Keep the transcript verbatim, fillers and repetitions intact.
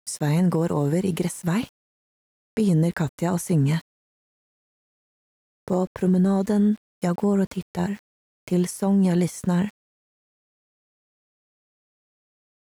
Sveien går over i gressvei, begynner Katja å synge. På promenaden jag går och tittar, till sång jag lyssnar.